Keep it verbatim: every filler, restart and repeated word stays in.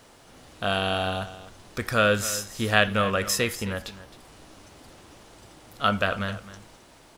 uh, because he had no like safety net. I'm Batman.